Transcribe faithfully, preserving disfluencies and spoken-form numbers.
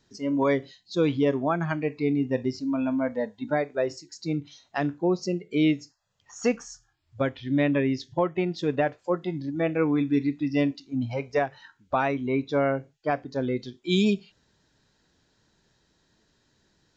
Same way, so here one hundred ten is the decimal number that divide by sixteen, and quotient is six but remainder is fourteen, so that fourteen remainder will be represented in hexa by letter capital letter E.